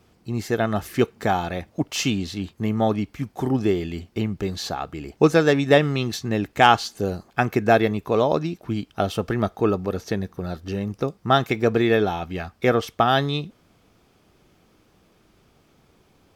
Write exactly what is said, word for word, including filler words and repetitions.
inizieranno a fioccare, uccisi nei modi più crudeli e impensabili. Oltre a David Hemmings nel cast anche Daria Nicolodi, qui alla sua prima collaborazione con Argento, ma anche Gabriele Lavia, Eros Pagni,